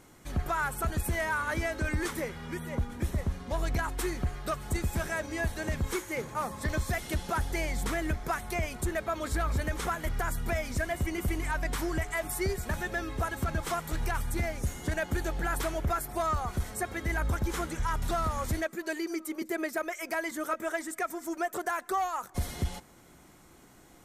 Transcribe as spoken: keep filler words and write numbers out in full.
Ça ne sert à rien de lutter, lutter, lutter. Mon regard tue, donc tu ferais mieux de l'éviter. hein. Je ne fais qu'épater, je mets le paquet. Tu n'es pas mon genre, je n'aime pas les tasse-paye. J'en ai fini, fini avec vous les M six. N'avez même pas de fan de votre quartier. Je n'ai plus de place dans mon passeport. C'est pédé la croix qui font du hardcore. Je n'ai plus de limite, imité mais jamais égalé. Je rapperai jusqu'à vous vous mettre d'accord.